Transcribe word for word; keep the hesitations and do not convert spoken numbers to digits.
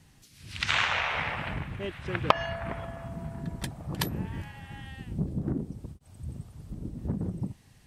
Head center.